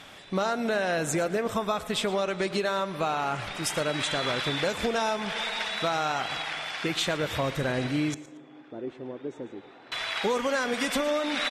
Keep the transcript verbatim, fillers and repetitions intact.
من زیاد نمیخوام وقت شما رو بگیرم و دوست دارم بیشتر براتون بخونم و یک شب خاطر انگیز برای شما بسازید. قربون همگیتون.